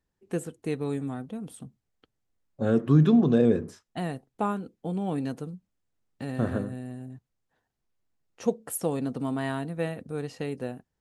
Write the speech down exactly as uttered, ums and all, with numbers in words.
Desert diye bir oyun var, biliyor musun? E, duydum bunu, evet. Evet, ben onu oynadım. Hı hı. Ee, Çok kısa oynadım ama yani, ve böyle şeydi.